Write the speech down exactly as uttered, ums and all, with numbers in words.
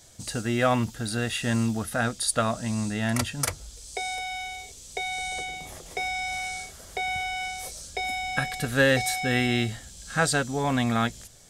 to the on position without starting the engine. Activate the hazard warning light